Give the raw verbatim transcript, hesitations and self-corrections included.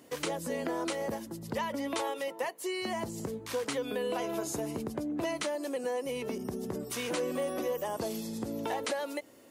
Yes, and I made a judging mommy, that's yes. Could you me life, I say, made a name in a navy. See, we make it a bay.